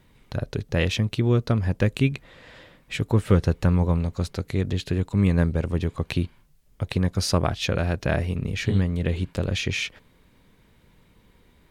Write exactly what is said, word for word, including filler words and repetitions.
tehát hogy teljesen ki voltam hetekig, és akkor föltettem magamnak azt a kérdést, hogy akkor milyen ember vagyok, aki, akinek a szavát se lehet elhinni, és hogy mennyire hiteles, és